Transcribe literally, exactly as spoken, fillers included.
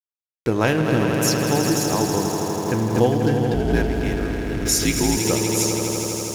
The Liner Notes call this album "Emboldened Navigator" by Seagull Ducks.